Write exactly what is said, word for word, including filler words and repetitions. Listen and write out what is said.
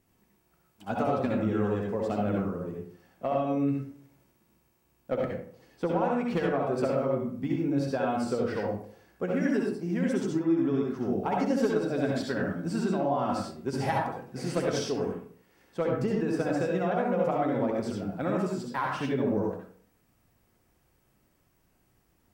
I thought it was going to be early. Of course, I'm never early. Um, okay. So why do we care about this? I've beaten this down social. But here's, this, here's what's really, really cool. I did this as, as an experiment. This is in all honesty. This happened. This is like a story. So I did this, and I said, you know, I don't know if I'm going to like this or not. I don't know if this is actually going to work.